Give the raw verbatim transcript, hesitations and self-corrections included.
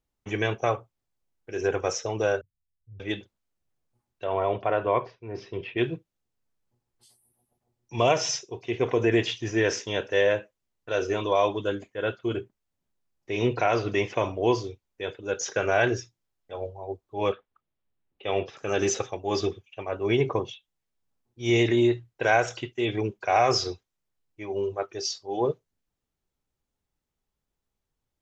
mental, preservação da vida. Então é um paradoxo nesse sentido. Mas o que que eu poderia te dizer assim, até trazendo algo da literatura? Tem um caso bem famoso dentro da psicanálise, que é um autor, que é um psicanalista famoso chamado Winnicott, e ele traz que teve um caso de uma pessoa